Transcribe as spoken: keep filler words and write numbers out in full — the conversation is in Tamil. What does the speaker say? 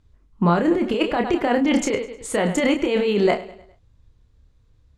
மருந்துக்கே கட்டி கரைஞ்சிடுச்சு, சர்ஜரி தேவையில்லை.